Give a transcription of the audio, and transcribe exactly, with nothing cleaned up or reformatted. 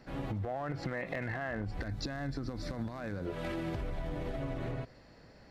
Bonds may enhance the chances of survival.